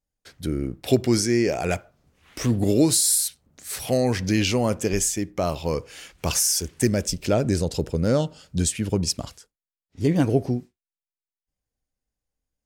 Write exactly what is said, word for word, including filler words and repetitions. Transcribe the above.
de proposer à la plus grosse frange des gens intéressés par, euh, par cette thématique-là, des entrepreneurs, de suivre Be Smart. Il y a eu un gros coup.